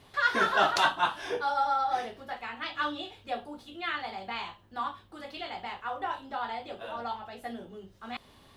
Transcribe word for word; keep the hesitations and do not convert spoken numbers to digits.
เออเดี๋ยวกูจัดการให้เอางี้เดี๋ยวกูคิดงานหลายๆแบบเนาะกูจะคิดหลายๆแบบ outdoor indoor แล้วเดี๋ยวกูเอาลองเอาไปเสนอมึงเอาไหม